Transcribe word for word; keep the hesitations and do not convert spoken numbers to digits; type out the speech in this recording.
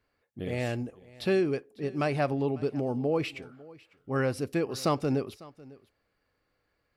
Yes. And two, it, it may have a little bit more moisture. Whereas if it was something that was